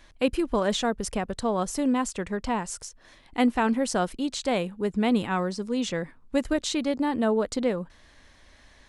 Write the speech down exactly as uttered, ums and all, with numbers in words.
A pupil as sharp as Capitola soon mastered her tasks, and found herself each day with many hours of leisure, with which she did not know what to do.